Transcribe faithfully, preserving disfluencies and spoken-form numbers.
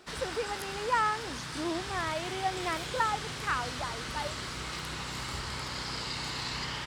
สุดที่วันนี้หรือยังรู้ไหมเรื่องนั้นกลายเป็นข่าวใหญ่ไป